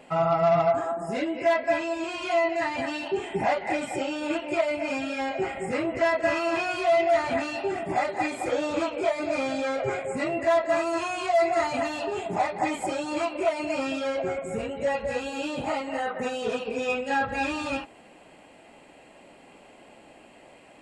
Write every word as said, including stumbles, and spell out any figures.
जिंदगी ये नहीं है किसी के लिए, जिंदगी ये नहीं है किसी के लिए, जिंदगी ये नहीं है किसी के लिए, जिंदगी है नबी की नबी